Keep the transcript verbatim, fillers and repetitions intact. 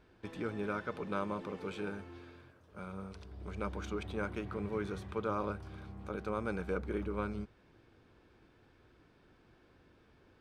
Toho hnědáka pod náma, protože uh, možná pošlu ještě nějaký konvoj ze spoda, ale tady to máme nevyupgradeovaný.